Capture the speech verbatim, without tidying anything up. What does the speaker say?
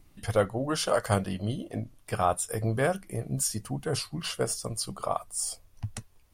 Die Pädagogische Akademie in Graz-Eggenberg, Institut der Schulschwestern zu Graz.